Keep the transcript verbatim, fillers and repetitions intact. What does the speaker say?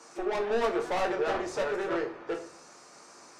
For one more, the five and thirty second interval.